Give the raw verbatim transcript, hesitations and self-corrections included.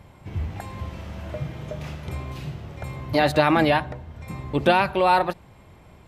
Ya sudah aman ya. Udah keluar